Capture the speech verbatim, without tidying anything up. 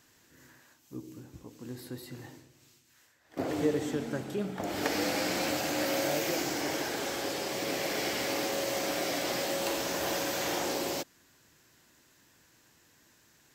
Попылесосили. Теперь еще таким.